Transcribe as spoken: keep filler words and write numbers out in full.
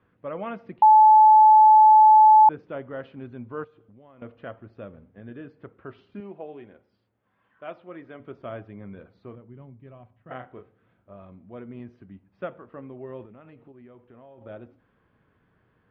But I want us to keep this digression is in verse one of chapter seven, and it is to pursue holiness. That's what he's emphasizing in this, so that we don't get off track with um, what it means to be separate from the world and unequally yoked and all of that. It's